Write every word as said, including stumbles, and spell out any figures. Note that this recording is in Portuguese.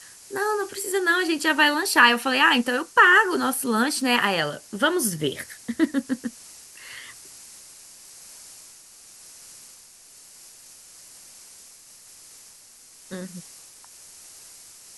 Não, não precisa não, a gente já vai lanchar. Eu falei, ah, então eu pago o nosso lanche, né? Aí ela, vamos ver. Uhum.